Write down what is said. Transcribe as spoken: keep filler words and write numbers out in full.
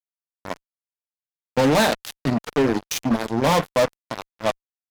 The left encouraged my love of